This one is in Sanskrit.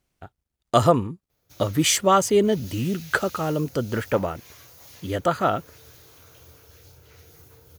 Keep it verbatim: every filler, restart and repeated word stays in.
अहम् अविश्वासेन दीर्घकालं तत् दृष्टवान्, यतः